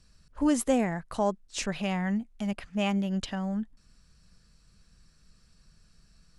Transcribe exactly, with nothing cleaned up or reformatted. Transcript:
"Who is there?" called Treherne in a commanding tone.